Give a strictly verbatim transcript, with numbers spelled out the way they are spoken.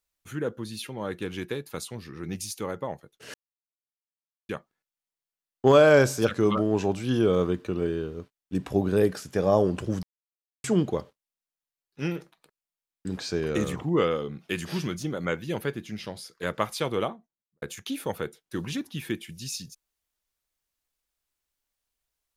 vu la position dans laquelle j'étais, de toute façon, je, je n'existerais pas, en fait. Bien. Ouais, c'est-à-dire que, bon, aujourd'hui, avec les, les progrès, et cetera, on trouve des solutions, quoi. Mmh. Donc c'est, euh... et, du coup, euh, et du coup, je me dis, ma, ma vie, en fait, est une chance. Et à partir de là, bah, tu kiffes, en fait. T'es obligé de kiffer. Tu te dis, si